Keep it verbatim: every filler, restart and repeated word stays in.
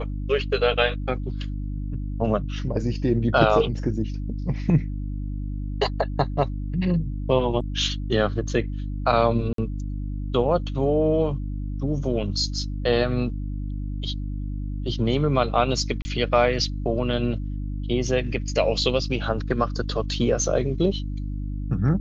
Früchte da reinpacken. Oh Mann. Schmeiße ich dem die Pizza Ähm, ins Gesicht. oh Mann. Ja, witzig. Ähm, dort, wo du wohnst, ähm, ich, ich nehme mal an, es gibt viel Reis, Bohnen, Käse. Gibt es da auch sowas wie handgemachte Tortillas eigentlich? Mhm.